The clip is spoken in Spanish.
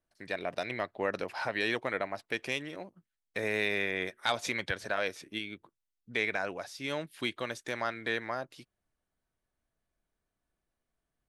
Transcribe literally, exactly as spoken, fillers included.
Ya la verdad ni me acuerdo. Había ido cuando era más pequeño. Eh, ah, sí, mi tercera vez. Y de graduación fui con este man de Mati.